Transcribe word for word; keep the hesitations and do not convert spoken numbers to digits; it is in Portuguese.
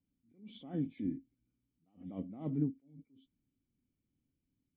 no site w w w ponto